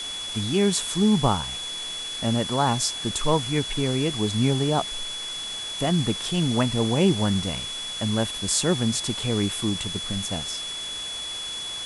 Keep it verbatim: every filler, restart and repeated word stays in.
The years flew by, and at last the twelve-year period was nearly up. Then the king went away one day and left the servants to carry food to the princess.